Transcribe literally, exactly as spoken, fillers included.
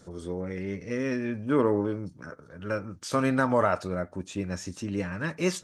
Uso e e loro, ehm, la sono innamorato della cucina siciliana e